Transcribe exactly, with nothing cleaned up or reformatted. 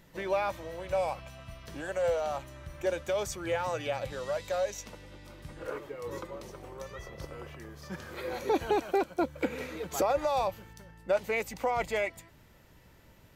Be laughing when we knock. You're gonna uh, get a dose of reality out here, right guys? Big dose. Once and we'll run with some snowshoes. Yeah. Signing off. Nothing fancy project.